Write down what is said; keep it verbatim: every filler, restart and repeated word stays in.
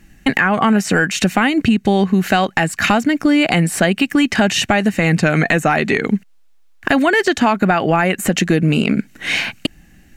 out on a search to find people who felt as cosmically and psychically touched by the Phantom as I do. I wanted to talk about why it's such a good meme.